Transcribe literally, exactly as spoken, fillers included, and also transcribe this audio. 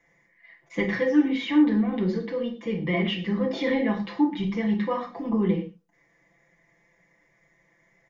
Cette résolution demande aux autorités belges de retirer leurs troupes du territoire congolais.